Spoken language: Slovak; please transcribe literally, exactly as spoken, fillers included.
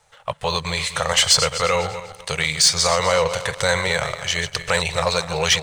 a podobných conscious reperov, ktorí sa zaujímajú o také témy a že je to pre nich naozaj dôležité.